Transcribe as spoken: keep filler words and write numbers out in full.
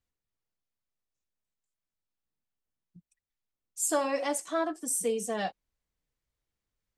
So as part of the CSER